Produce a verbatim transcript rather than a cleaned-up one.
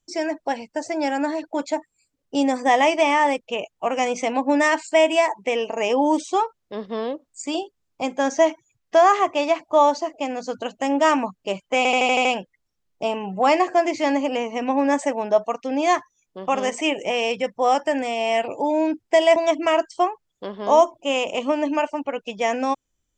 pues esta señora nos escucha y nos da la idea de que organicemos una feria del reuso, Ujú. ¿sí? Entonces, todas aquellas cosas que nosotros tengamos que estén en buenas condiciones y les demos una segunda oportunidad. Por Ujú. decir, eh, yo puedo tener un teléfono, un smartphone, Ujú. o que es un smartphone pero que ya no